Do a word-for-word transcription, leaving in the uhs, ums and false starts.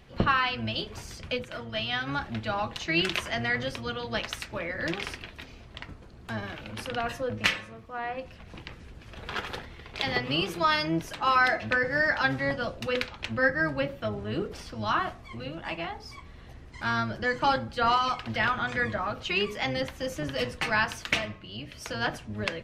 pie mate. It's a lamb dog treats, and they're just little like squares. Um, so that's what these look like. And then these ones are burger under the with burger with the loot lot loot, I guess. Um, they're called dog, down under dog treats, and this this is it's grass fed beef, so that's really